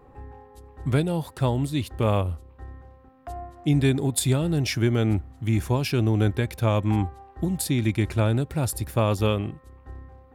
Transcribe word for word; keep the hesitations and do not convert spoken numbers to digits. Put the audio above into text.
wenn auch kaum sichtbar. In den Ozeanen schwimmen, wie Forscher nun entdeckt haben, unzählige kleine Plastikfasern.